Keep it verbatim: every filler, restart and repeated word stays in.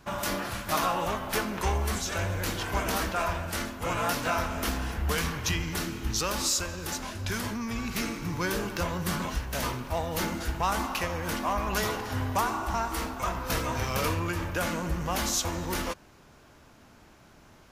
I'll walk them golden stairs when I die, when I die. When Jesus says to me, well done, and all my cares are laid by, I'll lay down my soul.